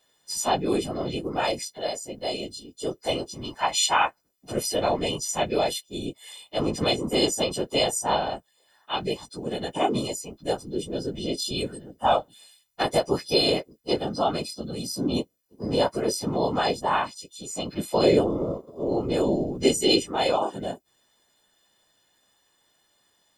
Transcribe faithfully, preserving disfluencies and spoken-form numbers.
Sabe, hoje eu não ligo mais para essa ideia de que eu tenho que me encaixar profissionalmente, sabe? Eu acho que é muito mais interessante eu ter essa abertura, né, para mim, assim, dentro dos meus objetivos e tal. Até porque, eventualmente, tudo isso me, me aproximou mais da arte, que sempre foi um, o meu desejo maior, né?